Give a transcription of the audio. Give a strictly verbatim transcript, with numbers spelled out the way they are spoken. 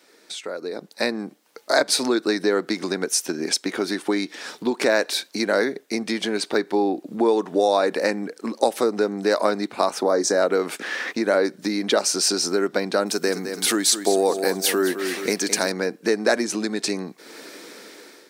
Australia. And absolutely, there are big limits to this, because if we look at, you know, Indigenous people worldwide and offer them their only pathways out of, you know, the injustices that have been done to them, to them through, through sport, sport and through, through entertainment, then that is limiting